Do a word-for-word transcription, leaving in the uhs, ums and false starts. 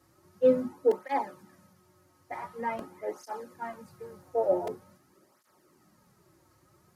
In Quebec, that night has sometimes been called